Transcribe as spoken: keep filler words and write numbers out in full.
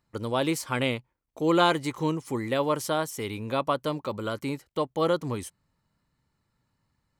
Cornwallis हाणें कोलार जिखून फुडल्या वर्सा सेरिंगापातम कबलातींत तो परत मैसूर